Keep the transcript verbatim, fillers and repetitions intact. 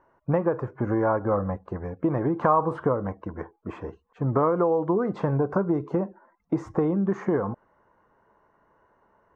negatif bir rüya görmek gibi, bir nevi kabus görmek gibi bir şey. Şimdi böyle olduğu için de tabii ki isteğin düşüyor.